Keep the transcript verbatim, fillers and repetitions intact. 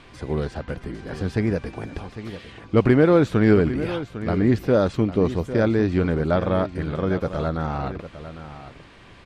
seguro desapercibidas. Enseguida te cuento. Lo primero, el sonido del día. La ministra de Asuntos Sociales, Ione Belarra, en la radio catalana